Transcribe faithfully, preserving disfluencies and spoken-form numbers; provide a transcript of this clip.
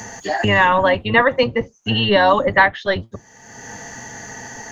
You know, like you never think the C E O is actually